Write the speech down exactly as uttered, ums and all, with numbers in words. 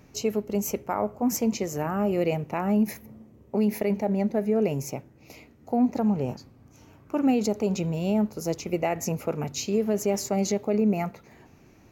Objetivo principal: conscientizar e orientar o enfrentamento à violência contra a mulher, por meio de atendimentos, atividades informativas e ações de acolhimento,